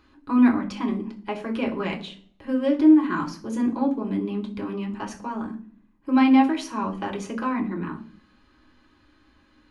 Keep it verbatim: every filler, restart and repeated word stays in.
owner or tenant, I forget which, who lived in the house was an old woman named Doña Pascuala, whom I never saw without a cigar in her mouth.